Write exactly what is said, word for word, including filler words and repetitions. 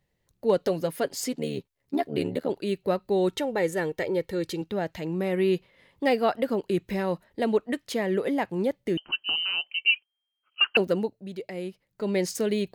của Tổng giáo phận Sydney nhắc đến Đức Hồng Y Quá Cố trong bài giảng tại nhà thờ Chính tòa Thánh Mary. Ngài gọi Đức Hồng Y Pell là một đức cha lỗi lạc nhất từ Tổng giám mục bê đê a Comensoli